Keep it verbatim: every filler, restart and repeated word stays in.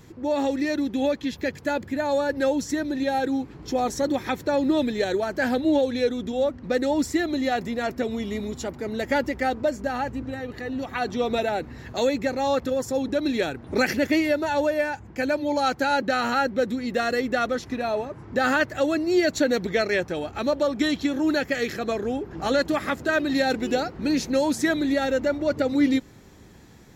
بۆ هەولێر و دهۆکیش کە کتاب کراوە نەوە و سێ ملیار و چوارسەد و هەفتا و نۆ ملیار واتە هەموو هەولێر و دهۆک بە نەوە و سێ ملیار دینار تەمویل لیم و چەپکەم لە کاتێکا بەس داهاتی برای خەلیل و حاجی وەمەران ئەوەی گەڕاوەتەوە سەد و دە ملیار. ڕەخنەکەی ئێمە ئەوەیە کە لەم وڵاتە داهات بە دوو ئیدارەی دابەش کراوە داهات ئەوە نییە چەنە بگەڕێتەوە ئەمە بەڵگەیەکی ڕوونەکە ئەی خەبەر ڕوو ئەڵێ تۆ هەفتا ملیار بدە منیش نەوە و سێ ملیارە دەم بۆ تەمویلی